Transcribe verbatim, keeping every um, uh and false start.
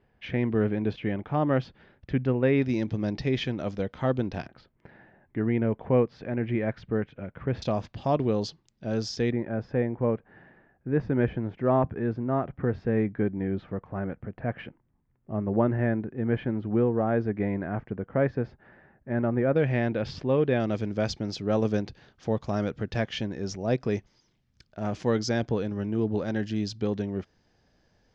Chamber of Industry and Commerce to delay the implementation of their carbon tax. Guarino quotes energy expert uh, Christoph Podwils as saying, as saying, quote, "This emissions drop is not per se good news for climate protection. On the one hand, emissions will rise again after the crisis, and on the other hand, a slowdown of investments relevant for climate protection is likely, uh, for example, in renewable energies, building re